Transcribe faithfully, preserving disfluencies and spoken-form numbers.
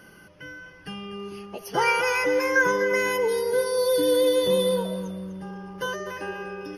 It's when I'm on my knees.